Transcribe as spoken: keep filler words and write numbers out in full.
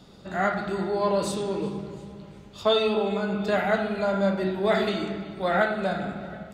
عبده ورسوله خير من تعلم بالوحي وعلم